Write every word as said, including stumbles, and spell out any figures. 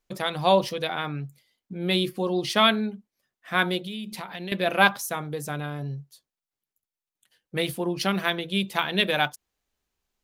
تنها شده‌ام، می فروشان همگی طعنه به رقصم بزنند. می فروشان همگی طعنه به رقص